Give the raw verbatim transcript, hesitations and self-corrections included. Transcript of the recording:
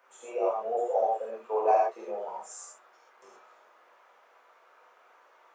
three are most often prolactinomas.